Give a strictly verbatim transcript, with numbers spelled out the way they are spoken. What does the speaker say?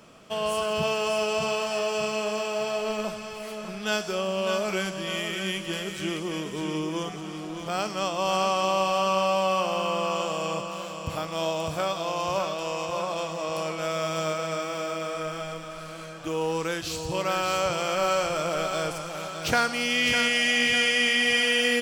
نداره دیگه جون پناه پناه عالم دورش پر از کمین